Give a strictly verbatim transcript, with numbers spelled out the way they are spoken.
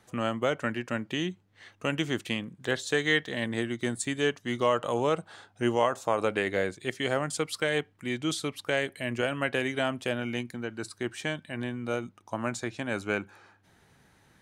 November twenty twenty, twenty fifteen. Let's check it, and here you can see that we got our reward for the day, guys. If you haven't subscribed, please do subscribe and join my Telegram channel, link in the description and in the comment section as well.